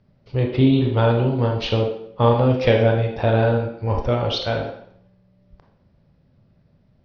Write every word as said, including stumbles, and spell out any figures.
به پیل معلومم شد آنها که غنی‌ترند محتاج‌ترند.